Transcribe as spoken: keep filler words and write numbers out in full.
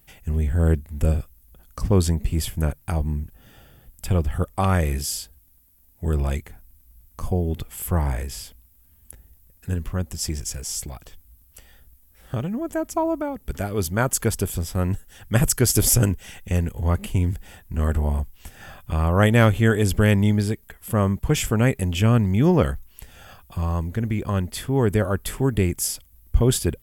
And we heard the closing piece from that album titled Her Eyes Were Like Cold Fries. And then in parentheses it says slut. I don't know what that's all about, but that was Mats Gustafsson, Mats Gustafsson and Joakim Nordwall. Uh, right now, here is brand new music from Push for Night and John Mueller. Um, going to be on tour. There are tour dates posted